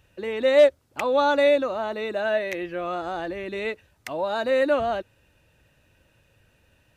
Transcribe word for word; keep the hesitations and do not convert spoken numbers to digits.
Lele, awalelo alela ejo alele, awalelo